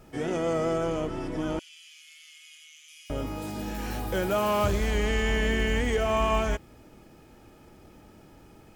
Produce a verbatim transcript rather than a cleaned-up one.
إلهي